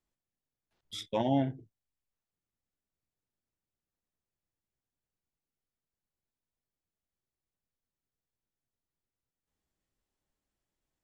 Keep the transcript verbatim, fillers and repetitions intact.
Som.